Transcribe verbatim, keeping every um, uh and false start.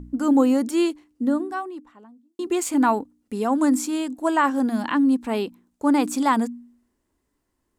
गोमोयो दि नों गावनि फालांगिनि बेसेनाव बेयाव मोनसे गला होनो आंनिफ्राय गनायथि लानो।